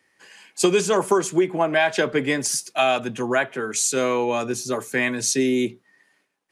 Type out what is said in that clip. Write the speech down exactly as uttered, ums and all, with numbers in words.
So this is our first week one matchup against uh, the Directors. So uh, this is our fantasy